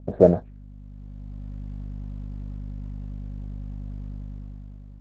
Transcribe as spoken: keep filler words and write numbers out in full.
Me suena.